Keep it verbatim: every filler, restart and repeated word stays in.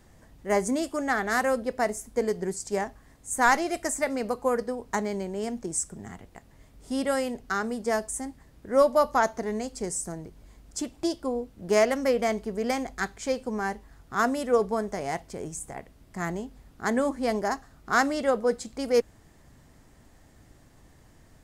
రజనీకున్న అనారోగ్య పరిస్థితుల దృష్ట్యా శారీరక శ్రమ ఇవ్వకూడదు అనే నిర్ణయం తీసుకున్నారట. హీరోయిన్ ఆమీ జాక్సన్ రోబో పాత్రనే చేస్తోంది. చిట్టీకు గేలం వేయడానికి విలన్ అక్షయ్ కుమార్ ఆమీ రోబోను తయారు చేయిస్తాడు. కానీ అనూహ్యంగా ఆమీ రోబో చిట్టి